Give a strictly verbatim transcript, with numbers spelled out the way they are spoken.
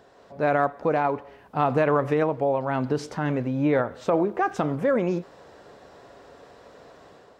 that are put out uh, that are available around this time of the year. So we've got some very neat